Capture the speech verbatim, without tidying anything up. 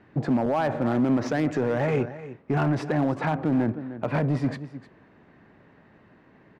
to my wife, and I remember saying to her, hey, you don't understand what's happened, and I've had this experience.